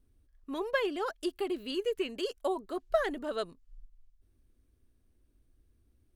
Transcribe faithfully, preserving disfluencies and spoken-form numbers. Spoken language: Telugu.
ముంబైలో ఇక్కడి వీధి తిండి ఓ గొప్ప అనుభవం.